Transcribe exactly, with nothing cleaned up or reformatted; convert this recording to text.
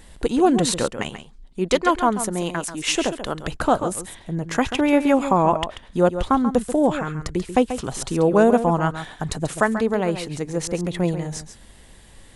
But you understood me. You did not answer me as you should have done, because, in the treachery of your heart, you had planned beforehand to be faithless to your word of honour and to the friendly relations existing between us.